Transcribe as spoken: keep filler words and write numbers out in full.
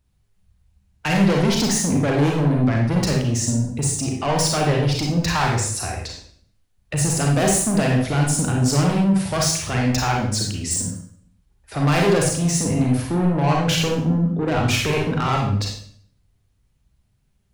Eine der wichtigsten Überlegungen beim Wintergießen ist die Auswahl der richtigen Tageszeit. Es ist am besten, deine Pflanzen an sonnigen, frostfreien Tagen zu gießen. Vermeide das Gießen in den frühen Morgenstunden oder am späten Abend.